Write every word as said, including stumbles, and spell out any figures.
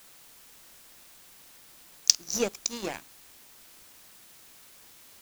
едкий я